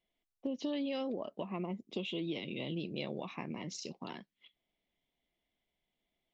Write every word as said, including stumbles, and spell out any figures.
对，就是因为我我还蛮就是演员里面我还蛮喜欢